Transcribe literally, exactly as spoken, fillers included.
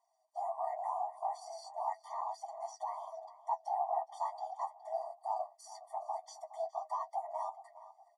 There were no horses nor cows in this land, but there were plenty of bull goats from which the people got their milk.